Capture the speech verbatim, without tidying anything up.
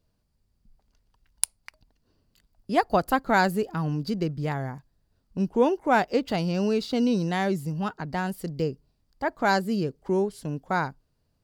Yɛkɔ takraze ahomgye da biara. Nkuro-nkuro a atwa yɛn ho ahyia no nyinaa redzi ho adanse dɛ takraze yɛ kuro soronko a